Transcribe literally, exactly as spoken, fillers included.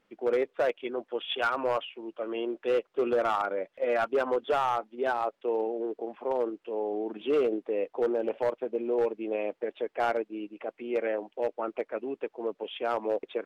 sicurezza e che non possiamo assolutamente tollerare. Eh, abbiamo già avviato un confronto urgente con le forze dell'ordine per cercare di, di capire un po' quanto è accaduto e come possiamo cercare